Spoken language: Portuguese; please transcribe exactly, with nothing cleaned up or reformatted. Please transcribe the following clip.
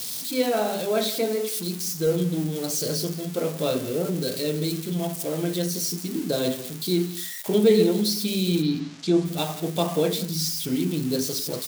que a, eu acho que a Netflix dando um acesso com propaganda é meio que uma forma de acessibilidade, porque convenhamos que, que o, a, o pacote de streaming dessas